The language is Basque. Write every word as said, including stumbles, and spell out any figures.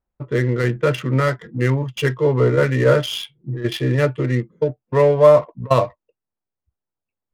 Baten gaitasunak neurtzeko berariaz diseinatutako proba da.